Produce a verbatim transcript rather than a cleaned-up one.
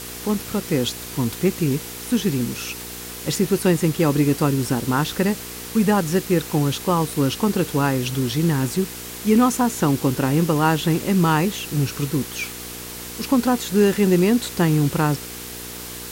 ponto proteste ponto pt, sugerimos as situações em que é obrigatório usar máscara, cuidados a ter com as cláusulas contratuais do ginásio e a nossa ação contra a embalagem a mais nos produtos. Os contratos de arrendamento têm um prazo